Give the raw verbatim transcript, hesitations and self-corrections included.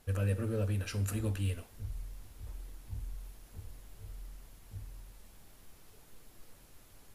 ne vale proprio la pena, c'è un frigo pieno.